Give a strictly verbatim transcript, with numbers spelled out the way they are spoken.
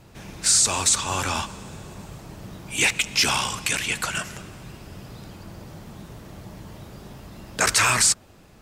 سازها را یک جا گریه کنم. در ترس